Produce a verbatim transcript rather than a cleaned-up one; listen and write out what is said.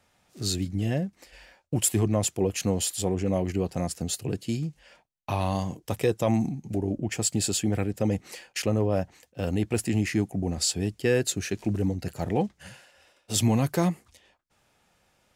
z Vídně, úctyhodná společnost založená už v devatenáctém století. A také tam budou účastní se svými raditami členové nejprestižnějšího klubu na světě, což je klub de Monte Carlo z Monaka.